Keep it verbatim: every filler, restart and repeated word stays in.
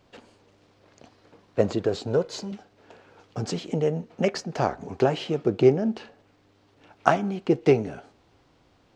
wenn Sie das nutzen und sich in den nächsten Tagen und gleich hier beginnend einige Dinge